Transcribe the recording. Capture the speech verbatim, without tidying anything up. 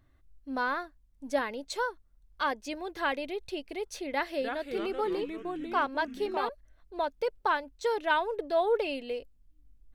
ମା', ଜାଣିଛ, ଆଜି ମୁଁ ଧାଡ଼ିରେ ଠିକ୍‌ରେ ଛିଡ଼ା ହେଇନଥିଲି ବୋଲି କାମାକ୍ଷୀ ମ୍ୟା'ମ୍ ମତେ ପାଞ୍ଚ ରାଉଣ୍ଡ୍ ଦଉଡ଼େଇଲେ!